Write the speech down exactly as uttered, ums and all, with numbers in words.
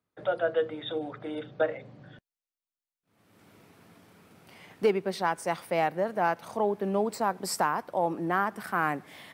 totdat dit zo heeft bereikt. Debbie Pachat zegt verder dat grote noodzaak bestaat om na te gaan